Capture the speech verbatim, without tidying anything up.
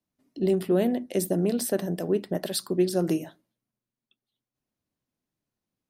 L'influent és de mil setanta-vuit metres cúbics al dia.